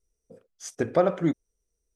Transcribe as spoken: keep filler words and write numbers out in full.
C'était pas la plus.